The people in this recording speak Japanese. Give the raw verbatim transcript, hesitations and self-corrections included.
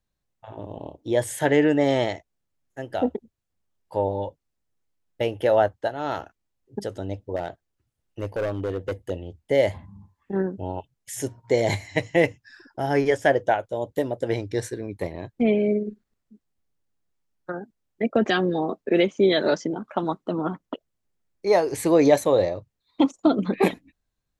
あの、癒されるね。なんか、こう、勉強終わったら、ちょっと猫が寝転んでるベッドに行って、うん。もう、吸ってああ、癒されたと思って、また勉強するみたいな。へえ。あ、猫ちゃんも嬉しいやろうしな、かまってもらって。いや、すごい嫌そうだよ。そうなんや。